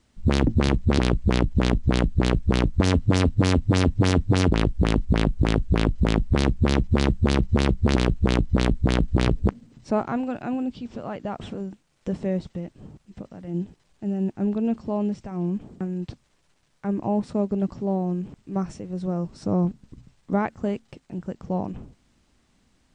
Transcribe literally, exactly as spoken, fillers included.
So I'm gonna I'm gonna keep it like that for the first bit and put that in, and then I'm gonna clone this down, and I'm also gonna clone Massive as well. So right click and click clone.